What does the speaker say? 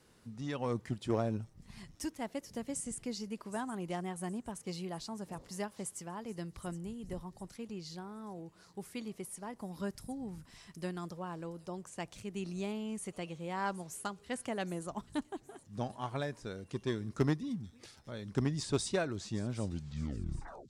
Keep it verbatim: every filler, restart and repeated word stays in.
Dire euh, culturel. Tout à fait, tout à fait. C'est ce que j'ai découvert dans les dernières années parce que j'ai eu la chance de faire plusieurs festivals et de me promener et de rencontrer les gens au, au fil des festivals qu'on retrouve d'un endroit à l'autre. Donc, ça crée des liens, c'est agréable, on se sent presque à la maison. Dans Arlette, qui était une comédie, une comédie sociale aussi, hein, j'ai envie de dire.